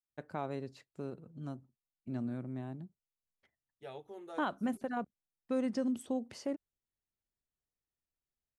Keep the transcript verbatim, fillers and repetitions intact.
kahveyle çıktığına inanıyorum yani. Ya o konuda Ha haklısın. mesela böyle canım soğuk bir şey